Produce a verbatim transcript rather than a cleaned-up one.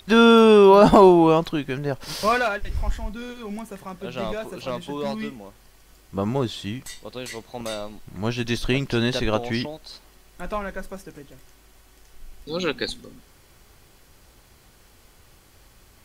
deux. Oh, un truc, à me dire. Voilà, elle tranche en deux, au moins ça fera un peu ah, de dégâts. J'ai un, un power deux moi. Bah moi aussi. Bon, attendez, je reprends ma... Moi j'ai des strings, tenez, c'est gratuit. Attends, on la casse pas s'il te plaît. Non, je la casse pas.